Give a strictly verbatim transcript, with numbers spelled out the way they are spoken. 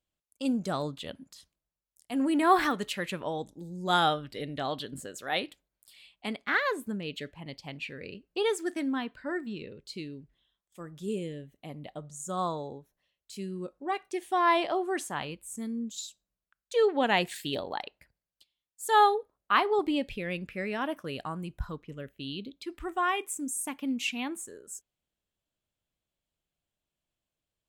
indulgent. And we know how the church of old loved indulgences, right? And as the major penitentiary, it is within my purview to forgive and absolve, to rectify oversights, and do what I feel like. So I will be appearing periodically on the popular feed to provide some second chances.